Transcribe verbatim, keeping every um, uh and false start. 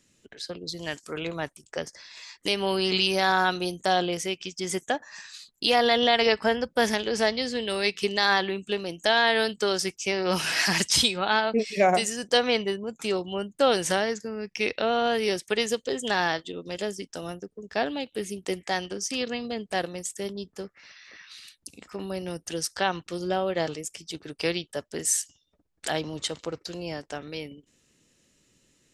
solucionar problemáticas de movilidad, ambientales, X, Y, Z. Y a la larga, cuando pasan los años, uno ve que nada lo implementaron, todo se quedó archivado. Ya. Entonces eso también desmotiva un montón, ¿sabes? Como que, oh Dios, por eso pues nada, yo me la estoy tomando con calma y pues intentando sí reinventarme este añito, y como en otros campos laborales que yo creo que ahorita pues hay mucha oportunidad también.